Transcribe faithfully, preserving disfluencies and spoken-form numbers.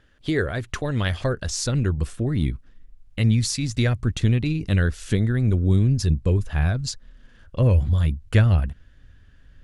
Here, I've torn my heart asunder before you, and you seized the opportunity and are fingering the wounds in both halves? Oh, my God!